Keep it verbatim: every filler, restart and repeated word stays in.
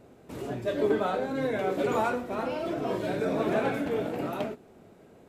अच्छा तू भी बाहर चलो बाहर